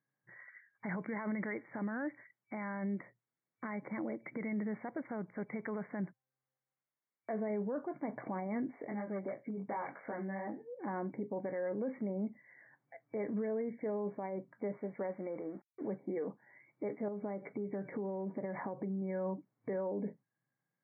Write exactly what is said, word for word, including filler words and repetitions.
I hope you're having a great summer, and I can't wait to get into this episode, so take a listen. As I work with my clients and as I get feedback from the um, people that are listening, it really feels like this is resonating with you. It feels like these are tools that are helping you build